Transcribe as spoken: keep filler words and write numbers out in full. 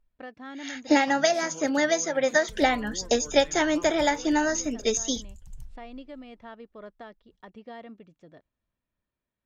La novela se mueve sobre dos planos, estrechamente relacionados entre sí.